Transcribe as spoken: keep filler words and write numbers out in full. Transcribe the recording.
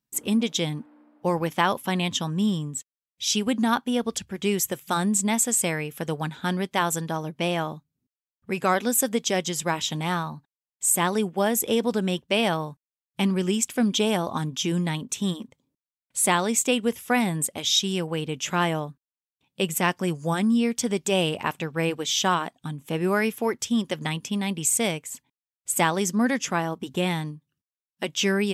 indigent or without financial means, she would not be able to produce the funds necessary for the one hundred thousand dollars bail. Regardless of the judge's rationale, Sally was able to make bail and released from jail on June nineteenth. Sally stayed with friends as she awaited trial. Exactly one year to the day after Ray was shot on February fourteenth of nineteen ninety-six, Sally's murder trial began. A jury